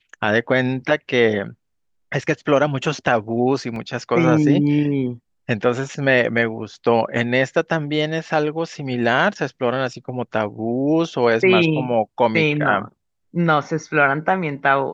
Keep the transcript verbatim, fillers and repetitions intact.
Haz de cuenta que es que explora muchos tabús y muchas cosas así. Sí, Entonces me, me gustó. En esta también es algo similar, se exploran así como tabús o es más sí, como sí, cómica. no. No, se exploran también tabú.